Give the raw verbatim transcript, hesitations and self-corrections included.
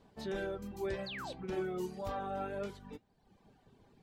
Autumn winds blew wild.